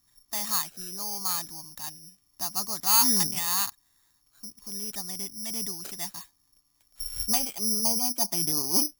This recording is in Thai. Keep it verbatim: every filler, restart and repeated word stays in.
ไปหาฮีโร่มารวมกันแต่ปรากฏว่าอันเนี้ยคุณคุณลี่จะไม่ได้ไม่ได้ดูใช่ไหมคะไม่ไม่ได้จะไปดู